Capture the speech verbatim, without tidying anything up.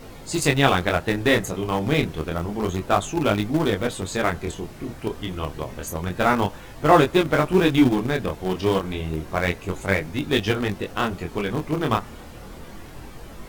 Si segnala anche la tendenza ad un aumento della nuvolosità sulla Liguria e verso sera anche su tutto il nord-ovest. Aumenteranno però le temperature diurne dopo giorni parecchio freddi, leggermente anche quelle notturne, ma